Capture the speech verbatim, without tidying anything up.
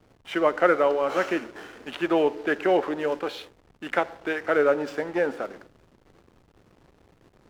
主は彼らをあざけり、憤って恐怖に落とし、怒って彼らに宣言される。